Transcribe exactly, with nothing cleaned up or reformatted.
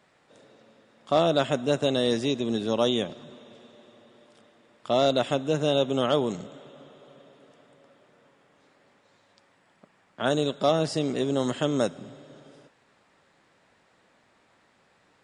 قال حدثنا يزيد بن زريع قال حدثنا ابن عون عن القاسم ابن محمد